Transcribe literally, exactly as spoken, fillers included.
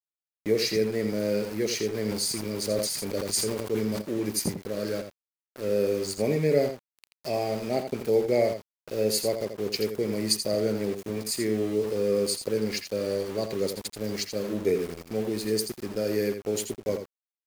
još jednim, još jednim signalizacijskim dakle, semaforima u ulici kralja Zvonimira, a nakon toga svakako očekujemo i stavljanje u funkciju spremišta, vatrogasnog spremišta u Belju. Mogu izvijestiti da je postupak